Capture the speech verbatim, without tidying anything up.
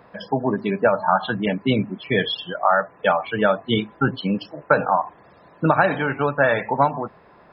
初步的这个调查事件并不确实，而表示要进自行处分啊。那么还有就是说，在国防部